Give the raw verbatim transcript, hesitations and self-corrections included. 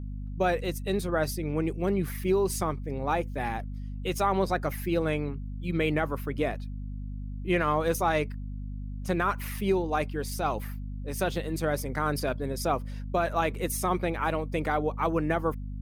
But it's interesting when you, when you feel something like that, it's almost like a feeling you may never forget. You know, it's like to not feel like yourself. It's such an interesting concept in itself, but like, it's something I don't think I will, I will never